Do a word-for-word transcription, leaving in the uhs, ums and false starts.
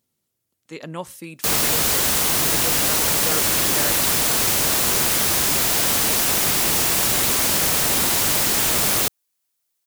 the enough feed for